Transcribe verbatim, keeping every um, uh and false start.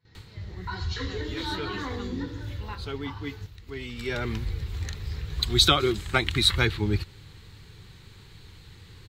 Yes, so, so we we we um, we start with a blank piece of paper when we.